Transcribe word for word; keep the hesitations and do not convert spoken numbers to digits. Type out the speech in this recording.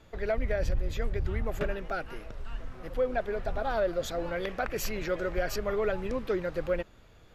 Que la única desatención que tuvimos fue en el empate. Después una pelota parada del dos a uno. En el empate sí, yo creo que hacemos el gol al minuto y no te pueden...